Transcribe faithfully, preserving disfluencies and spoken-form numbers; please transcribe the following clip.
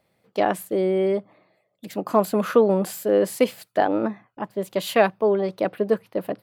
i liksom konsumtionssyften. Att vi ska köpa olika produkter för att